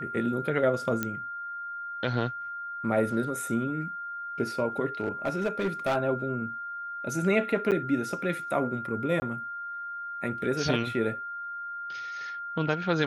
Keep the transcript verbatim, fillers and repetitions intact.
Ele nunca jogava sozinho. Aham. Mas mesmo assim, o pessoal cortou. Às vezes é pra evitar, né, algum... Às vezes nem é porque é proibido, é só pra evitar algum problema. A empresa já Sim. tira. Não deve fazer